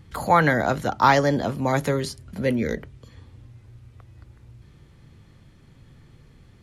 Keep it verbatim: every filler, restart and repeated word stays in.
corner of the island of Martha's Vineyard.